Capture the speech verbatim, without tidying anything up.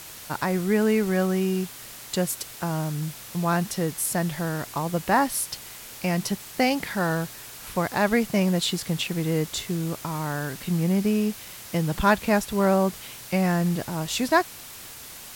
I really, really just um, want to send her all the best and to thank her for everything that she's contributed to our community in the podcast world. And uh, she's not